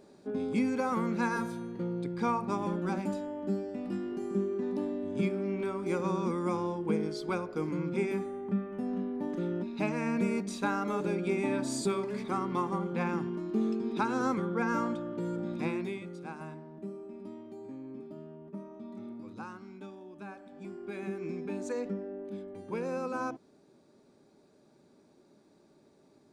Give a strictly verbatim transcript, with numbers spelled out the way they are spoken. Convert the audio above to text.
You don't have to call or write. You know you're always welcome here, any time of the year. So come on down, I'm around anytime. Well, I know that you've been busy. Well, I